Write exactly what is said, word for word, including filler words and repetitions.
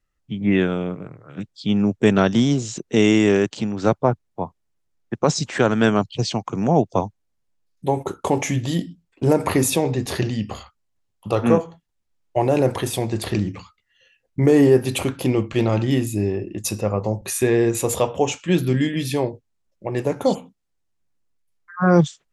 qui, euh, qui nous pénalise et euh, qui nous appâte, quoi. Je sais pas si tu as la même impression que moi ou pas. Donc, quand tu dis l'impression d'être libre, Hmm. d'accord? On a l'impression d'être libre. Mais il y a des trucs qui nous pénalisent, et, etc. Donc, c'est, ça se rapproche plus de l'illusion. On est d'accord?